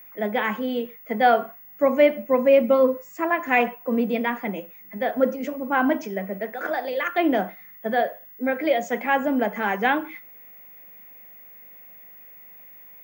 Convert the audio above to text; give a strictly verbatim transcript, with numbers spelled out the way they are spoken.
laga hi thada probable salakai comedian na khane thada mati shong papa machilla thada kakla leila kaina thada merkli sarcasm la tha jang